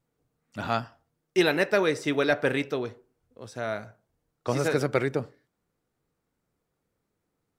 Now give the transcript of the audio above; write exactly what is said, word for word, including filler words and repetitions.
Ajá. Y la neta, güey, sí huele a perrito, güey. O sea... ¿Cómo sí es que ese perrito?